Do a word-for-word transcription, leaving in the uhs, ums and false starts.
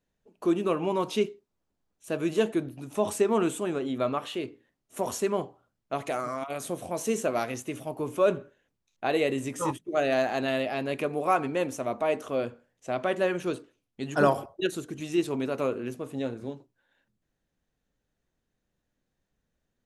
connu dans le monde entier. Ça veut dire que forcément le son il va, il va marcher. Forcément. Alors qu'un un son français, ça va rester francophone. Allez, il y a des Non. exceptions à, à- à- à Nakamura, mais même ça va pas être, euh, ça va pas être la même chose. Et du coup, pour Alors, revenir sur ce que tu disais sur Métal, attends, laisse-moi finir une seconde.